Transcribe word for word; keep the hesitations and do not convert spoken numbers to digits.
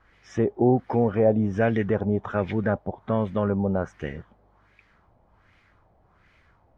C'est au qu'on réalisa les derniers travaux d'importance dans le monastère.